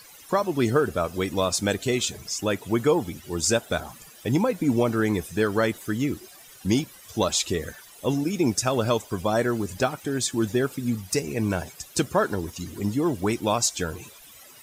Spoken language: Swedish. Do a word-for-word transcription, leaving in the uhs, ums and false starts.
Probably heard about weight loss medications like Wegovy or Zepbound, and you might be wondering if they're right for you. Meet PlushCare, a leading telehealth provider with doctors who are there for you day and night to partner with you in your weight loss journey.